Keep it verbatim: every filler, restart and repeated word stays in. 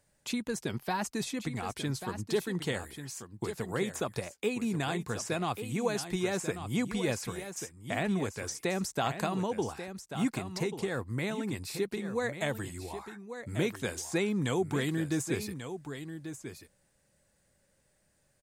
Cheapest and fastest shipping Cheapest options fastest from different shipping carriers. From with different rates carriers. Up to eighty-nine percent off U S P S and U P S rates. And with the Stamps dot com mobile app, you can take care of mailing and shipping wherever you are. Make the same no-brainer decision. No-brainer decision.